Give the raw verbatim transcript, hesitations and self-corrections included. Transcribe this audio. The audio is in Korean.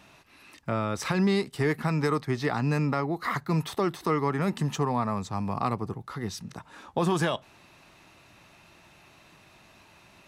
어, 삶이 계획한 대로 되지 않는다고 가끔 투덜투덜거리는 김초롱 아나운서 한번 알아보도록 하겠습니다. 어서 오세요.